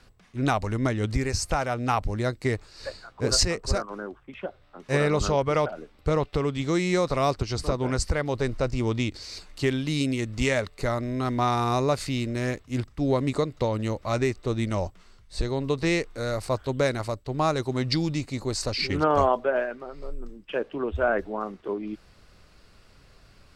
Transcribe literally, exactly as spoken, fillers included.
il Napoli, o meglio di restare al Napoli, anche eh, ancora, se ancora non è ufficiale. Eh, lo so, però, però te lo dico io. Tra l'altro c'è stato un estremo tentativo di Chiellini e di Elkan, ma alla fine il tuo amico Antonio ha detto di no. Secondo te eh, ha fatto bene, ha fatto male? Come giudichi questa scelta? No, beh, ma, cioè, tu lo sai quanto io